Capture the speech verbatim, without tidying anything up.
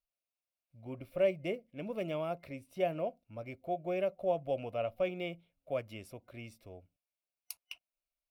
Good Friday nĩ mũthenya wa Kristiano magĩkũngũĩra kwambwo mũtharaba-inĩ kwa Jesu Kristo.